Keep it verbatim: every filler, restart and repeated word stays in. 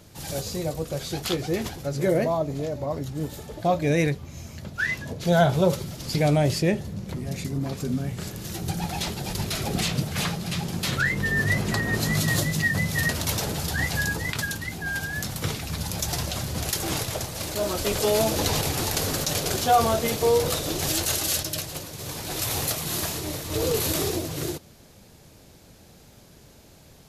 Así, I put that shit too, see? That's good, right? Body, yeah, body's beautiful. Okay, they eat it. Yeah, look. She got nice, see? Yeah, she can melt it nice. Ciao, my people. Ciao, my people.